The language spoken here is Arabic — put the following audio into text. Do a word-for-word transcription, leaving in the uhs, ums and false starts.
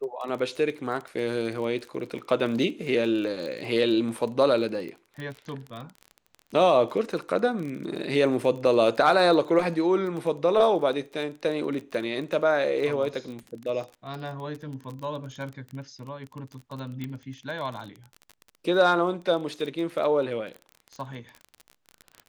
أنا باشترك معاك في هواية كرة القدم دي، هي ال- هي المفضلة لدي. هي التوب ها؟ اه كرة القدم هي المفضلة. تعالى يلا كل واحد يقول المفضلة وبعدين التاني التاني يقول التانية. انت بقى ايه هوايتك خلاص، المفضلة؟ انا هوايتي المفضله بشاركك نفس الراي، كره القدم دي مفيش لا يعلى عليها. كده انا وانت مشتركين في اول هواية. صحيح.